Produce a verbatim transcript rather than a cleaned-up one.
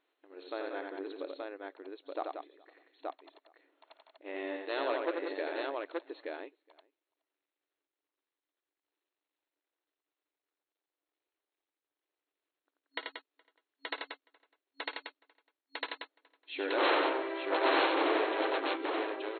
I'm going to assign a macro to this button. Assign a macro to this button. Stop music. Stop music. And now when I click this guy, now when I click this guy, sure enough, sure enough,